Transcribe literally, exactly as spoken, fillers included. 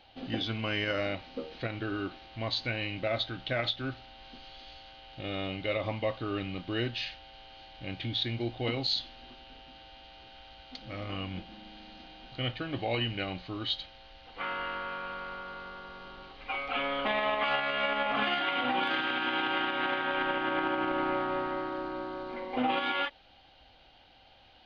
using my uh, Fender Mustang Bastard caster. Um, got a humbucker in the bridge and two single coils. Um, I'm going to turn the volume down first.